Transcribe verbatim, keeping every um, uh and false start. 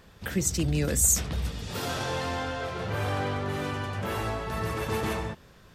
Christy Mewis.